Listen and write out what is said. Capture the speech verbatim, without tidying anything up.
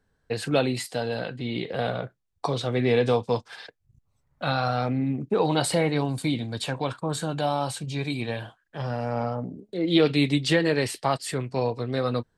eh, sulla lista di eh, cosa vedere dopo. Ehm, o una serie o un film, c'è qualcosa da suggerire? Ehm, io di, di genere spazio un po', per me vanno